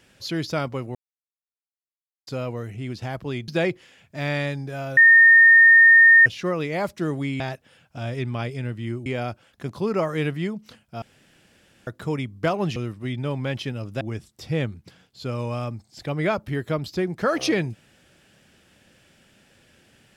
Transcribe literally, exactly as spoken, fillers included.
Serious time, but we're, uh, where he was happily today. And uh, shortly after we met uh, in my interview, we uh, conclude our interview. Uh, Cody Bellinger, there will be no mention of that with Tim. So um, it's coming up. Here comes Tim Kurkjian.